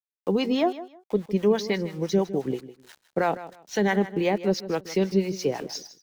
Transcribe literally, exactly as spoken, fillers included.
Avui dia continua sent un museu públic, però se n'han ampliat les col·leccions inicials.